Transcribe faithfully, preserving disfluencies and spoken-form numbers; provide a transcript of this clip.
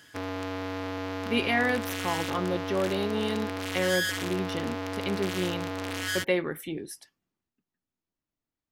The Arabs called on the Jordanian Arab Legion to intervene, but they refused.